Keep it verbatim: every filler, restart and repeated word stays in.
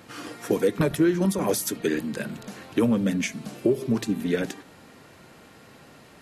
Vorweg natürlich unsere Auszubildenden, junge Menschen, hochmotiviert,